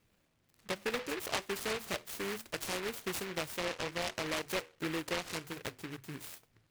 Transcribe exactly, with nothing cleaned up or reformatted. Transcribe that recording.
The Philippines officials had seized a Chinese fishing vessel over alleged illegal hunting activities.